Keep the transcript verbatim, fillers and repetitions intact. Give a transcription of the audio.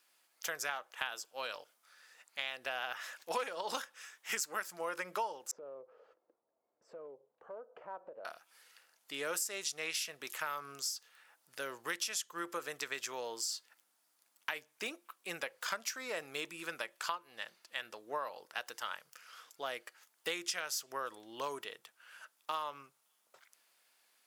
turns out has oil. And uh, oil is worth more than gold. So, so per capita, the Osage Nation becomes the richest group of individuals, I think, in the country and maybe even the continent and the world at the time. Like, they just were loaded. Um,